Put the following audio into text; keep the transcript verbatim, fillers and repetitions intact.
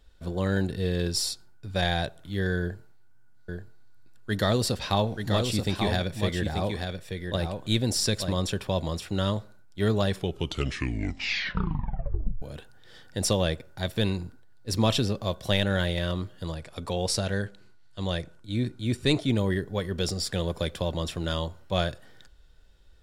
I've learned is that you're, regardless of how regardless much you think you have it figured out, you have it figured like out, even six like, months or twelve months from now, your life will potentially would. And so like, I've been, as much as a planner I am and like a goal setter, I'm like, you, you think you know your, what your business is going to look like twelve months from now, but